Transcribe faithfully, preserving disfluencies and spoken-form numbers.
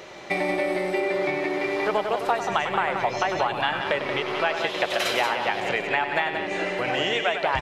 ระบบรถไฟสมัยใหม่ของไต้หวันนั้นเป็นมิตรใกล้ชิดกับจักรยานอย่างสนิทแนบแน่นวันนี้รายการ